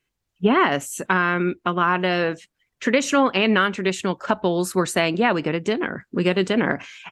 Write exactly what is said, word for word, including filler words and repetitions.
Yes. Um, a lot of traditional and non-traditional couples were saying, yeah, we go to dinner. We go to dinner.